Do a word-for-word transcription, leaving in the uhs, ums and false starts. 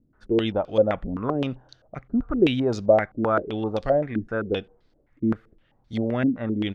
story that went up online a couple of years back, where it was apparently said that if you went and you